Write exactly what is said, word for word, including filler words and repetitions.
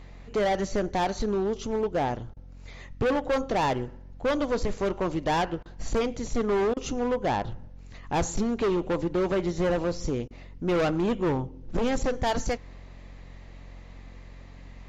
terá de sentar-se no último lugar. Pelo contrário, quando você for convidado, sente-se no último lugar. Assim, quem o convidou vai dizer a você: meu amigo, venha sentar-se aqui.